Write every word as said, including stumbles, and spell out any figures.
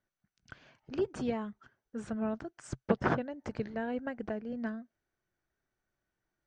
Lidya, tzemreḍ ad d-tesewweḍ kra n tgella i Magdalena.